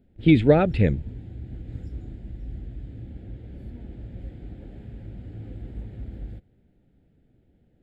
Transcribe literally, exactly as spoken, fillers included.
He's robbed him.